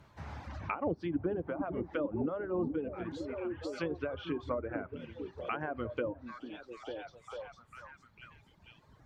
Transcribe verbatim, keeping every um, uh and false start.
I don't see the benefit. I haven't felt none of those benefits since that shit started happening. I haven't felt